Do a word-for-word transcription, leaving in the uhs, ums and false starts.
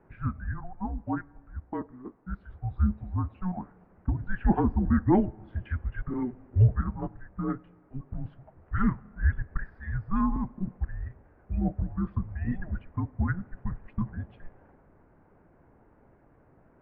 Janeiro não vai poder pagar esses duzentos reais. Então existe uma razão legal no sentido de dar governabilidade ao próximo governo. Ele precisa cumprir uma promessa mínima de campanha que foi justamente